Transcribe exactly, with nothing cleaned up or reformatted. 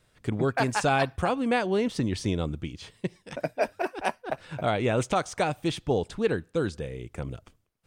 Could work inside. Probably Matt Williamson you're seeing on the beach. All right, yeah, let's talk Scott Fish Bowl. Twitter Thursday coming up.